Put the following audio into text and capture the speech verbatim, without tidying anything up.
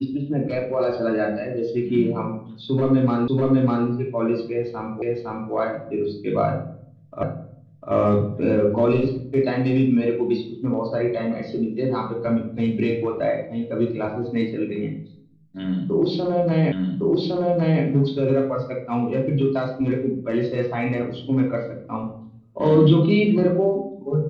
बीच बीच में गैप वाला चला जाता है, जैसे कि हम सुबह में मान सुबह में मान लीजिए कॉलेज गए, शाम को शाम को आए, फिर उसके बाद कॉलेज के टाइम में भी मेरे को बीच बीच में बहुत सारी टाइम ऐसे मिलते हैं जहाँ पे कभी कहीं ब्रेक होता है, कहीं कभी क्लासेस नहीं चल रही हैं। हम्म। तो उस समय मैं तो उस समय मैं बुक्स वगैरह पढ़ सकता हूँ, या फिर जो टास्क मेरे को पहले से असाइंड है उसको मैं कर सकता हूँ, और जो कि मेरे को बहुत